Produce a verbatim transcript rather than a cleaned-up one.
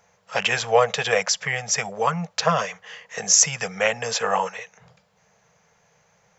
I just wanted to experience it one time and see the madness around it.